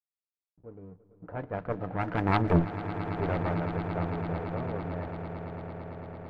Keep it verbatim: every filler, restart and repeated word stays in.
बोले घर जाकर भगवान का नाम लो, पूरा बाला बच्चा हो जाएगा और मैं